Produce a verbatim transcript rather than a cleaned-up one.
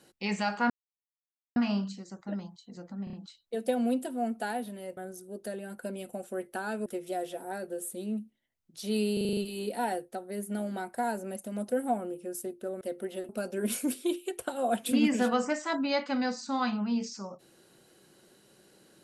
Exatamente, exatamente, exatamente. Eu tenho muita vontade, né? Mas vou ter ali uma caminha confortável, ter viajado, assim, de. Ah, talvez não uma casa, mas ter um motorhome, que eu sei pelo menos até por dia pra dormir, tá ótimo. Isa, você sabia que é meu sonho isso?